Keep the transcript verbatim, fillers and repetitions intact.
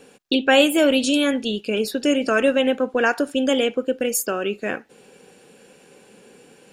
Il paese ha origini antiche, il suo territorio venne popolato fin dalle epoche preistoriche.